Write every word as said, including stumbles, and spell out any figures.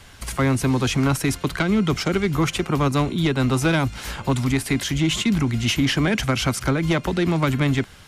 W trwającym od osiemnastej spotkaniu do przerwy goście prowadzą jeden do zera. O dwudziestej trzydzieści drugi dzisiejszy mecz warszawska Legia podejmować będzie